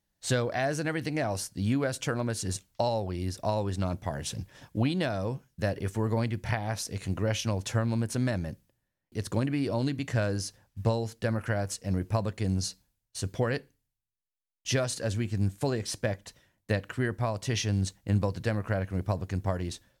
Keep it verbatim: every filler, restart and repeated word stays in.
So as in everything else, the U S term limits is always, always nonpartisan. We know that if we're going to pass a congressional term limits amendment, it's going to be only because both Democrats and Republicans support it, just as we can fully expect that career politicians in both the Democratic and Republican parties